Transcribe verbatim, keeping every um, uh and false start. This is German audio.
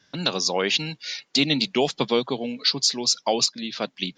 Andere Seuchen, denen die Dorfbevölkerung schutzlos ausgeliefert blieb.